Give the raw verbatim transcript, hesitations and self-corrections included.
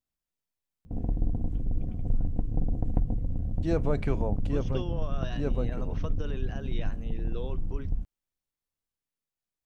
كيف بانكيرو كيف هو يعني انا بفضل القلي يعني اللي هو البولت